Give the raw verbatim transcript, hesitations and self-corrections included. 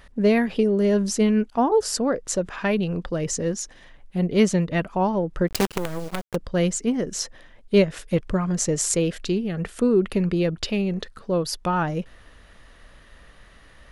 There he lives in all sorts of hiding places, and isn't at all particular what the place is, if it promises safety and food can be obtained close by.